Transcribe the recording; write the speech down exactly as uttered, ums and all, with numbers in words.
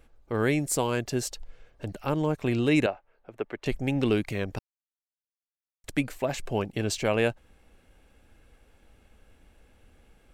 marine scientist, and unlikely leader of the Protect Ningaloo campaign. Big flashpoint in Australia.